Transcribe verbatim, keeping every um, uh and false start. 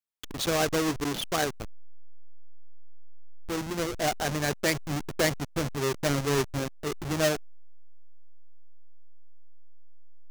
And so I've always been inspired by them. So, you know, uh, I mean, I thank you, thank you, Tim, for the kind of words. You know,